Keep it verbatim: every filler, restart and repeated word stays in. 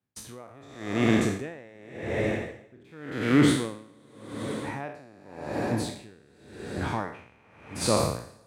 throughout history, and even today, the church in Jerusalem had insecurity and heart and suffering.